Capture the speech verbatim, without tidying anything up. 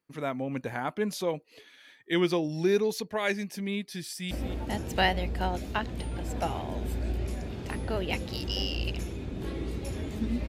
for that moment to happen. So it was a little surprising to me to see. That's why they're called octopus balls. Takoyaki.